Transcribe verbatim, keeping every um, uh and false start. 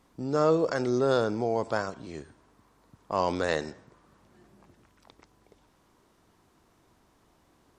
know and learn more about you. Amen.